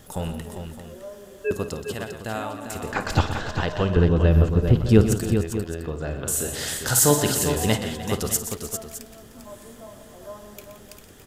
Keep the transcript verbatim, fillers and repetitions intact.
コンテンツということをキャラクターをつけて書くと、はい、ポイントでございます。敵を作るでございます。仮想敵というねことをつくこと